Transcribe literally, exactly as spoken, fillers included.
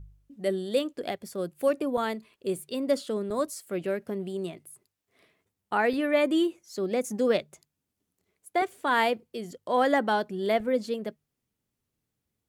The link to episode forty-one is in the show notes for your convenience. Are you ready? So let's do it. Step five is all about leveraging the